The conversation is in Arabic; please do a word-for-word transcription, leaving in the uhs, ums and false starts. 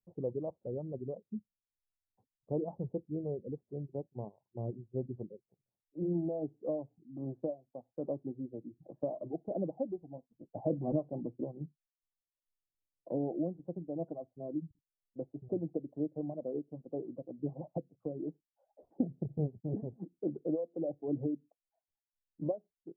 لو بيلعب في ايامنا دلوقتي تاني احسن شوت لينا يبقى ليفت وينج باك مع مع انزاجي في الانتر. ماشي اه بالفعل صح، شوت لذيذه دي. فاوكي انا بحبه في مصر، بحبه. انا كان برشلوني وانت فاكر ده كان ارسنالي، بس ستيل انت بتريتهم وانا بريتهم، انت ده قد ايه حد كويس اللي هو طلع فوق الهيد. بس